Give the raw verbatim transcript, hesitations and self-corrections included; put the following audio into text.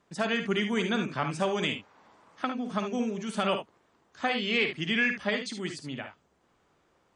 감사를 벌이고 있는 감사원이 한국항공우주산업 카이의 비리를 파헤치고 있습니다.